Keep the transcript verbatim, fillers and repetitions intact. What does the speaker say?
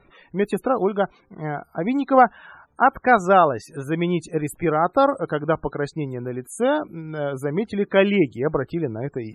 Медсестра Ольга Овинникова отказалась заменить респиратор, когда покраснение на лице заметили коллеги и обратили на это